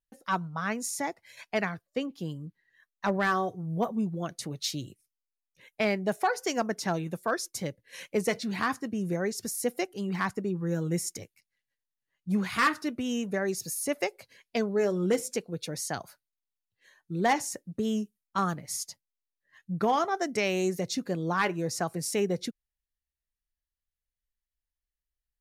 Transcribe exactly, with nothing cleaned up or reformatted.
our mindset and our thinking around what we want to achieve. And the first thing I'm going to tell you, the first tip is that you have to be very specific and you have to be realistic. You have to be very specific and realistic with yourself. Let's be honest. Gone are the days that you can lie to yourself and say that you